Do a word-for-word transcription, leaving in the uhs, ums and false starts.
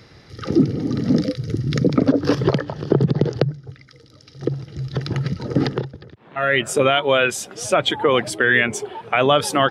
All right, so that was such a cool experience. I love snorkeling.